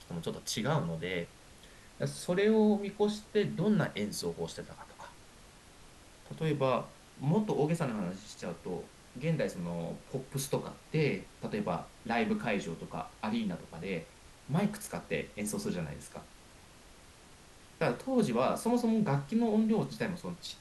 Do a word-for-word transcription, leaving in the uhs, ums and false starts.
ともちょっと違うので、それを見越してどんな演奏法をしてたかとか、例えばもっと大げさな話しちゃうと、現代そのポップスとかって例えばライブ会場とかアリーナとかでマイク使って演奏するじゃないですか。だから当時はそもそも楽器の音量自体もそのちっ